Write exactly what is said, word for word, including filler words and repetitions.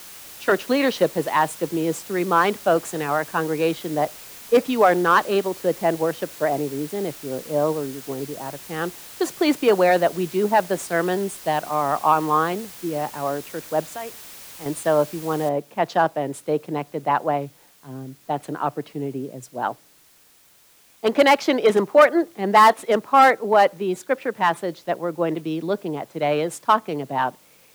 church leadership has asked of me is to remind folks in our congregation that if you are not able to attend worship for any reason, if you're ill or you're going to be out of town, just please be aware that we do have the sermons that are online via our church website. And so if you want to catch up and stay connected that way, um, that's an opportunity as well. And connection is important, and that's in part what the scripture passage that we're going to be looking at today is talking about.